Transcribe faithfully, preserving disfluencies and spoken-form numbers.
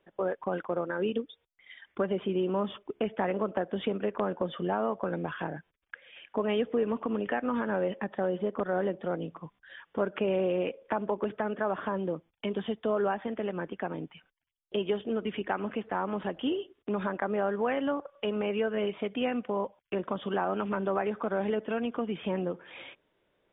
con el coronavirus, pues decidimos estar en contacto siempre con el consulado o con la embajada. Con ellos pudimos comunicarnos a, vez, a través de correo electrónico, porque tampoco están trabajando, entonces todo lo hacen telemáticamente. Ellos notificamos que estábamos aquí, nos han cambiado el vuelo, en medio de ese tiempo el consulado nos mandó varios correos electrónicos diciendo